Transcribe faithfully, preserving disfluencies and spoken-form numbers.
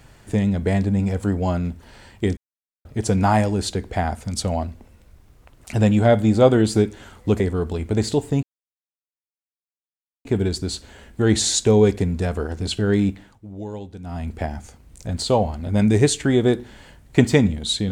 thing, abandoning everyone. It, it's a nihilistic path, and so on. And then you have these others that look favorably, but they still think of it as this very stoic endeavor, this very world-denying path, and so on. And then the history of it continues. You know,